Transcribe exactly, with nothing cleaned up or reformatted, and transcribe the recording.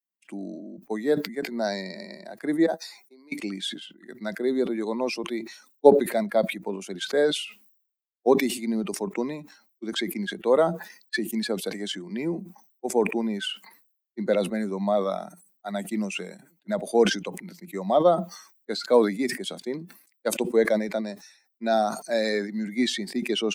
του ΠΟΓΕΤ, για την ακρίβεια, οι μη κλήσεις. Για την ακρίβεια, το γεγονός ότι κόπηκαν κάποιοι ποδοσφαιριστές, ό,τι έχει γίνει με το Φορτούνι, που δεν ξεκίνησε τώρα, ξεκίνησε από τις αρχές Ιουνίου. Ο Φορτούνις την περασμένη εβδομάδα ανακοίνωσε την αποχώρηση του από την εθνική ομάδα. Ουσιαστικά οδηγήθηκε σε αυτήν. Και αυτό που έκανε ήταν να ε, δημιουργήσει συνθήκες ώστε